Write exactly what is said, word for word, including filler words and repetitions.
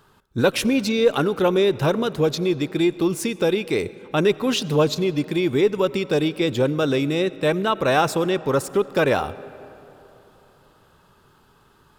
લક્ષ્મીજીએ અનુક્રમે ધર્મધ્વજની દીકરી તુલસી તરીકે અને કુશધ્વજની દીકરી વેદવતી તરીકે જન્મ લઈને તેમના પ્રયાસોને પુરસ્કૃત કર્યા.